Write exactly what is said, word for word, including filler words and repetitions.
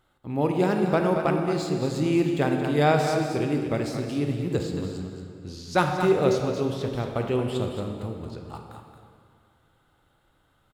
موریاہن بنوو پننِس وزیر چانکیاہس سۭتۍ رلِتھ برصغیر ہندس منٛز زانٛہہ تہِ ٲسمٕژو سٮ۪ٹھاہ بجو سلطنتو منٛزٕ اکھ۔